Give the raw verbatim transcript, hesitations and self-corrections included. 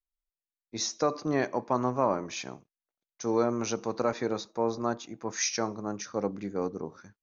"Istotnie opanowałem się, czułem, że potrafię rozpoznać i powściągnąć chorobliwe odruchy."